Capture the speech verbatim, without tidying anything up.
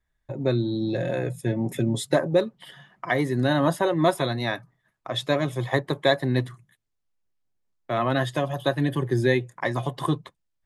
بل في في المستقبل عايز ان انا مثلا مثلا يعني اشتغل في الحته بتاعت النتورك. فانا هشتغل في الحته بتاعت النتورك ازاي؟ عايز احط خطه.